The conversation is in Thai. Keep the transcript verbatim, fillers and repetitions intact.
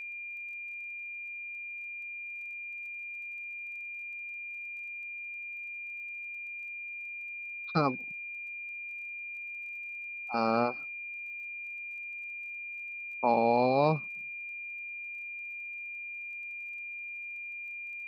ครับอ่าอ๋อ